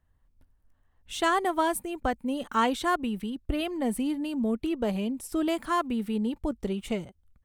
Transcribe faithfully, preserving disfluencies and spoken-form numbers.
શાનવાઝની પત્ની આયશા બીવી પ્રેમ નઝીરની મોટી બહેન સુલેખા બીવીની પુત્રી છે.